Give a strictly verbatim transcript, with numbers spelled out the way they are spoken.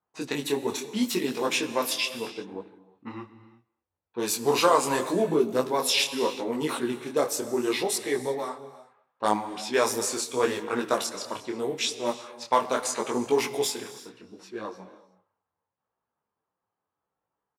третий год. В Питере это вообще двадцать четвёртый год. Угу. То есть буржуазные клубы до двадцать четвёртого. У них ликвидация более жесткая была. Там связано с историей пролетарское спортивное общество «Спартак», с которым тоже Косарев, кстати, был связан.